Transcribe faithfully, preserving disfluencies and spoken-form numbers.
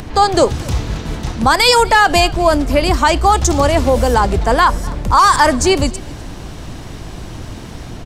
ಮತ್ತೊಂದು ಮನೆಯೂಟ ಬೇಕು ಅಂತ ಹೇಳಿ ಹೈಕೋರ್ಟ್ ಮೊರೆ ಹೋಗಲಾಗಿತ್ತಲ್ಲ, ಆ ಅರ್ಜಿ